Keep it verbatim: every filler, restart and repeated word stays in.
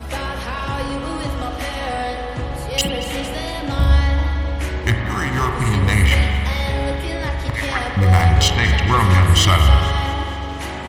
Victory, European nation. The United States, Romeo seven.